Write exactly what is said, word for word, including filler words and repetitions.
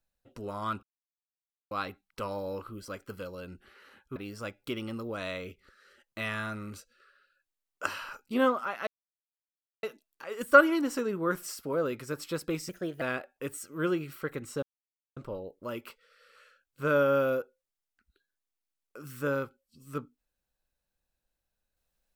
blonde, white doll who's like the villain, who he's like getting in the way, and you know, I, I it's not even necessarily worth spoiling because it's just basically that it's really freaking simple. Like the the the